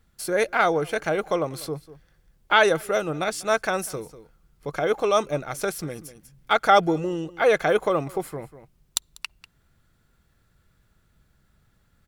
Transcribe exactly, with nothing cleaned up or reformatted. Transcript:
soe a wɔhwɛ curriculum so a yɛfrɛ no National Council for Curriculum and Assessment aka abɔ mu ayɛ curriculum foforo.